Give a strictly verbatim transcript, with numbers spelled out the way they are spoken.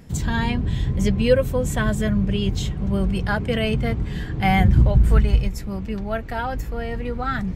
Time the beautiful southern bridge will be operated, and hopefully it will be work out for everyone.